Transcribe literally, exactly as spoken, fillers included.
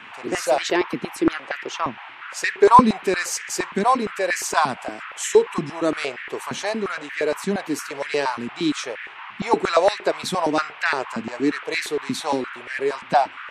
Adesso dice anche Tizio mi ha dato ciò. Se però, l'interess- se però l'interessata, sotto giuramento, facendo una dichiarazione testimoniale, dice: io quella volta mi sono vantata di avere preso dei soldi, ma in realtà